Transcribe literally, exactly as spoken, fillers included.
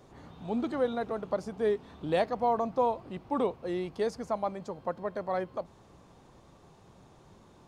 ముందుకు వెళ్ళినటువంటి పరిస్థితి లేకపోవడంతో ఇప్పుడు ఈ కేసుకి సంబంధించి ఒక పట్టుబట్టే ప్రయత్నం